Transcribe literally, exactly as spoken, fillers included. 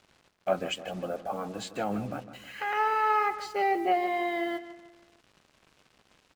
Others stumble upon the stone by accident.